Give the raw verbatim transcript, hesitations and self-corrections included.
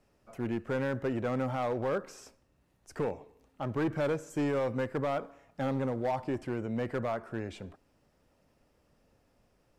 three D printer, but you don't know how it works? It's cool. I'm Bree Pettis, C E O of MakerBot, and I'm going to walk you through the MakerBot creation process.